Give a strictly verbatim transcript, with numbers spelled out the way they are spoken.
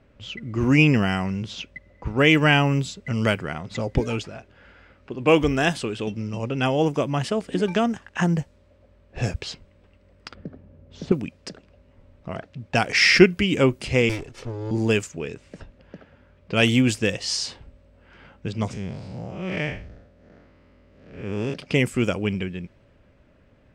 green rounds, grey rounds, and red rounds. So I'll put those there. Put the bowgun there, so it's all in order. Now all I've got myself is a gun and herbs. Sweet. Alright, that should be okay to live with. Did I use this? There's nothing. Came through that window, didn't it?